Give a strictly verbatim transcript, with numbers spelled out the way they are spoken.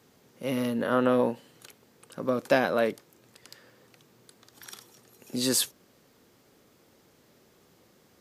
And I don't know about that, like, you just